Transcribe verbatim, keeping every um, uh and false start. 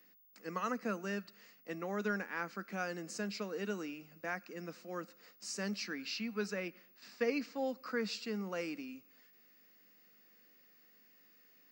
And Monica lived in northern Africa and in central Italy back in the fourth century. She was a faithful Christian lady